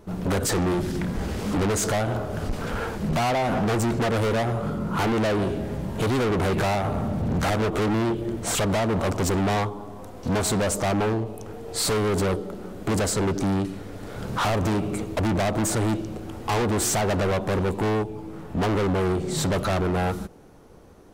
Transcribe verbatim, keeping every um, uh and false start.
गच्छमि। नमस्कार। टाढा नजिकमा रहेर हामीलाई हेरिरहनु भएका धर्मप्रेमी श्रद्धालु भक्तजनमा म सुभाष तामाङ, संयोजक पूजा समिति, हार्दिक अभिवादन सहित आउँदो सागा दावा पर्वको मंगलमय शुभकामना